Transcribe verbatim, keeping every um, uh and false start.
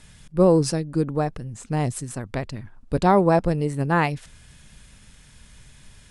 Bows are good weapons, lances are better, but our weapon is the knife.